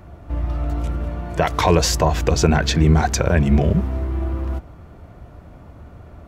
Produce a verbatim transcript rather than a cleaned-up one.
that color stuff doesn't actually matter anymore.